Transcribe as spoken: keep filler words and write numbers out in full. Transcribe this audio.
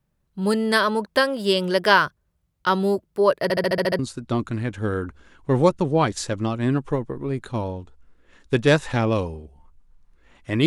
ꯃꯨꯟꯅ ꯑꯃꯨꯛꯇꯪ ꯌꯦꯡꯂꯒ ꯑꯃꯨꯛ ꯄꯣꯠ that Duncan had heard were what the whites have not inappropriately called the death hallow.